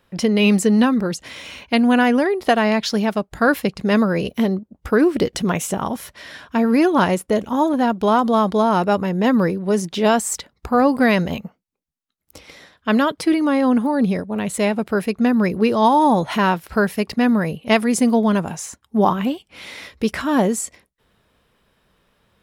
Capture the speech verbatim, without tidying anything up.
to names and numbers. And when I learned that I actually have a perfect memory and proved it to myself, I realized that all of that blah, blah, blah about my memory was just programming. I'm not tooting my own horn here when I say I have a perfect memory. We all have perfect memory, every single one of us. Why? Because